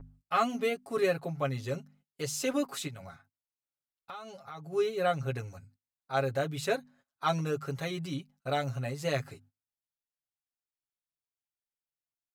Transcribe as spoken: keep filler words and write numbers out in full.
आं बे कुरियार कम्पानिजों एसेबो खुसि नङा। आं आगुयै रां होदोंमोन, आरो दा बिसोर आंनो खोन्थायो दि रां होनाय जायाखै!